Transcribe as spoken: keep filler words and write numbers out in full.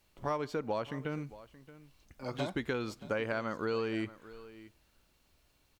Probably said Washington. Washington. Okay. Just because they haven't really